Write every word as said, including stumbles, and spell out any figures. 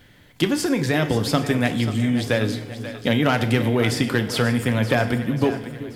Give us an example of something that you've used as, you know, you don't have to give away secrets or anything like that, but, but